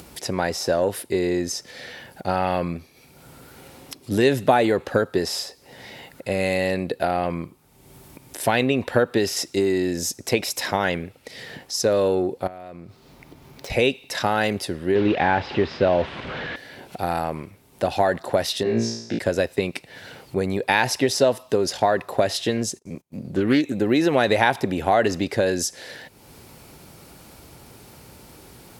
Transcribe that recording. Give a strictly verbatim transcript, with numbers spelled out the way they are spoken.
to myself is um, live by your purpose. And um, finding purpose is it takes time. So um, take time to really ask yourself um, the hard questions, because I think when you ask yourself those hard questions, the re- the reason why they have to be hard is because